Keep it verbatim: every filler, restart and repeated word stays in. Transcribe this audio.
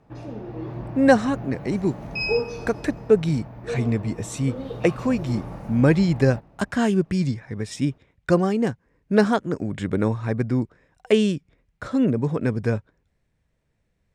ꯅꯍꯥꯛꯅ ꯑꯩꯕꯨ ꯀꯛꯊꯠꯄꯒꯤ ꯍꯩꯅꯕꯤ ꯑꯁꯤ ꯑꯩꯈꯣꯏꯒꯤ ꯃꯔꯤꯗ ꯑꯀꯥꯏꯕ ꯄꯤꯔꯤ ꯍꯥꯏꯕꯁꯤ ꯀꯃꯥꯏꯅ ꯅꯍꯥꯛꯅ ꯎꯗ꯭ꯔꯤꯕꯅꯣ ꯍꯥꯏꯕꯗꯨ ꯑꯩ ꯈꯪꯅꯕ ꯍꯣꯠꯅꯕꯗ